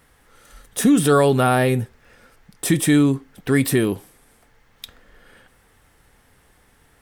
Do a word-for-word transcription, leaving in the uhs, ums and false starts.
two zero nine, two two three two.